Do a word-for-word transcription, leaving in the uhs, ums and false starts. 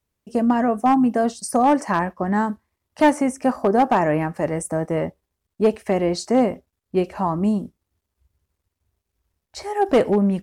که مرا وامی داشت سوال طرح کنم کسی است که خدا برایم فرستاده، یک فرشته، یک حامی. چرا به او می